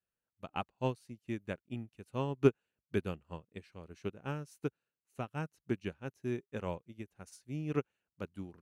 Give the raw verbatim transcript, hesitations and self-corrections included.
و ابحاثی که در این کتاب بدانها اشاره شده است فقط به جهت ارائه تصویر و دور